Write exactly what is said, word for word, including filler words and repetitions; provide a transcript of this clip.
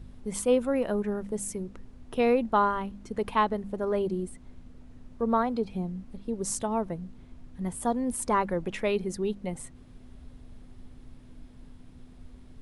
The savory odor of the soup, carried by to the cabin for the ladies, reminded him that he was starving, and a sudden stagger betrayed his weakness.